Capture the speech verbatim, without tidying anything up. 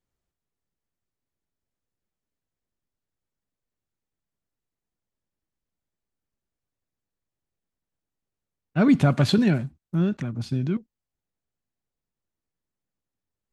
Ah oui, t'es un passionné, ouais. Ouais, t'es un passionné de ouf.